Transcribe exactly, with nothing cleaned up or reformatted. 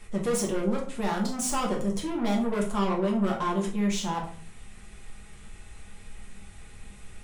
The visitor looked round and saw that the three men who were following were out of earshot.